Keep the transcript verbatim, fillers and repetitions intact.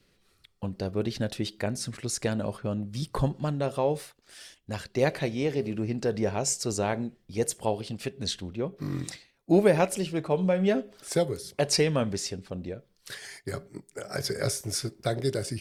Und da würde ich natürlich ganz zum Schluss gerne auch hören, wie kommt man darauf, nach der Karriere, die du hinter dir hast, zu sagen, jetzt brauche ich ein Fitnessstudio. Mhm. Uwe, herzlich willkommen bei mir. Servus. Erzähl mal ein bisschen von dir. Ja, also erstens danke, dass ich